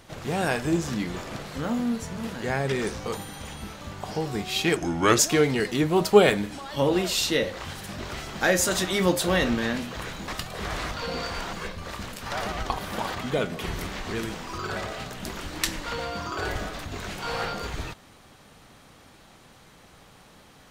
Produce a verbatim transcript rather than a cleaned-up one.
Yeah, that is you. No, it's not. Yeah, it is. Oh. Holy shit, we're rescuing your evil twin. Holy shit. I have such an evil twin, man. Oh, fuck. You gotta be kidding me. Really?